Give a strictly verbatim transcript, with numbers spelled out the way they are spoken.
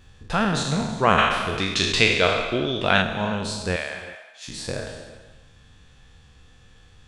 "Time is not right for thee to take up all thine honours there," she said.